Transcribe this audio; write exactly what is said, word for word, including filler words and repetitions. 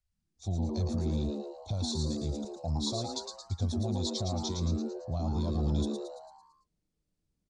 for every person that you've got on site, because one is charging while the other one is